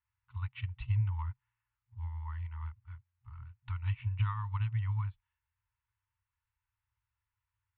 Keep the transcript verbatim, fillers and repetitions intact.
collection tin or, or you know, a, a, a donation jar or whatever, you always